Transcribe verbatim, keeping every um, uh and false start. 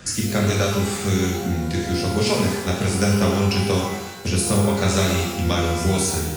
Wszystkich kandydatów tych już ogłoszonych na prezydenta łączy to, że są okazali i mają włosy